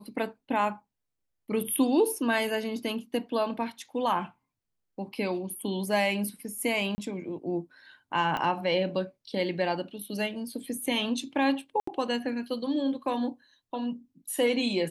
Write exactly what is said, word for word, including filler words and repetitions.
para o SUS, mas a gente tem que ter plano particular, porque o SUS é insuficiente, o, o, a, a verba que é liberada para o SUS é insuficiente para tipo, poder atender todo mundo como, como seria,